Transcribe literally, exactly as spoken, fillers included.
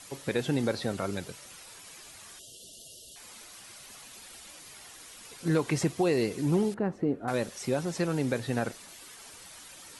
Pero es una inversión realmente. Lo que se puede, nunca se... A ver, si vas a hacer una inversión